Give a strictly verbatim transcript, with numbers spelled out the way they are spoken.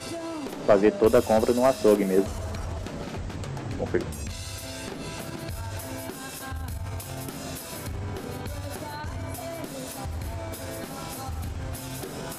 Fazer toda a compra no açougue mesmo. Confio.